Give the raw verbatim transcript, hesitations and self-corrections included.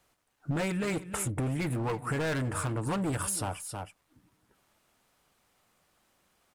Ma yella yeṭṭef-d ulli d wawkraren xelḍen, yexser.